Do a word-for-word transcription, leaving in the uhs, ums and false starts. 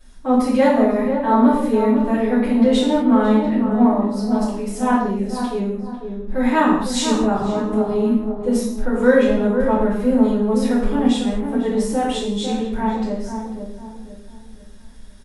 Altogether, Alma feared that her condition of mind and morals must be sadly askew. Perhaps, she thought mournfully, this perversion of proper feeling was her punishment for the deception she had practiced.